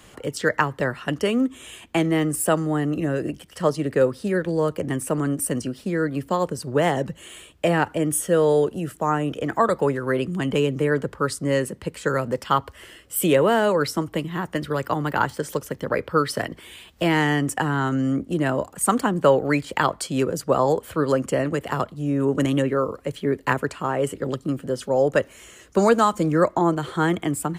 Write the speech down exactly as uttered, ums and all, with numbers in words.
It's you're out there hunting, and then someone, you know, tells you to go here to look, and then someone sends you here, and you follow this web uh, until you find an article you're reading one day, and there the person is, a picture of the top C O O, or something happens. We're like, oh my gosh, this looks like the right person. And, um, you know, sometimes they'll reach out to you as well through LinkedIn without you, when they know you're, if you advertise that you're looking for this role. But, but more than often, you're on the hunt, and somehow